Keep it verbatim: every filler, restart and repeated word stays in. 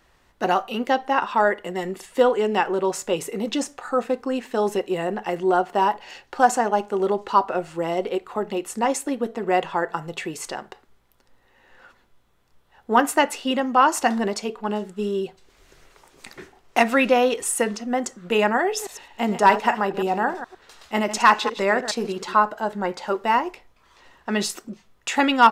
But I'll ink up that heart and then fill in that little space, and it just perfectly fills it in. I love that. Plus I like the little pop of red. It coordinates nicely with the red heart on the tree stump. Once that's heat embossed, I'm going to take one of the Everyday Sentiment banners and die cut my banner and attach it there to the top of my tote bag. I'm just trimming off